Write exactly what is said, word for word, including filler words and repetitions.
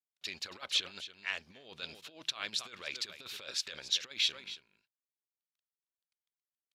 interruption and more than four times the rate of the first demonstration.